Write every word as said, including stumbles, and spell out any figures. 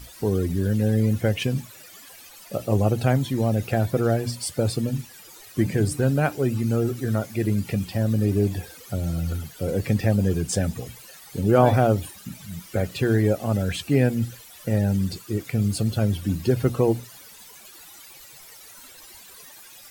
for a urinary infection, a lot of times you want a catheterized specimen, because then that way you know that you're not getting contaminated, uh, a contaminated sample. And we all right. have bacteria on our skin, and it can sometimes be difficult